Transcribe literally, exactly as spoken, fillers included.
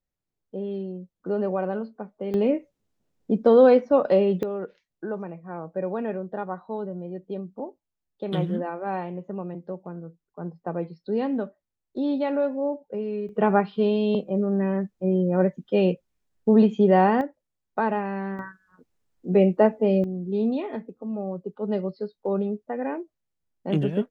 eh, donde guardan los pasteles y todo eso, eh, yo lo manejaba. Pero bueno, era un trabajo de medio tiempo que me Ujú. ayudaba en ese momento cuando, cuando estaba yo estudiando. Y ya luego eh, trabajé en una, eh, ahora sí que publicidad para ventas en línea, así como tipos negocios por Instagram. Entonces, Ya.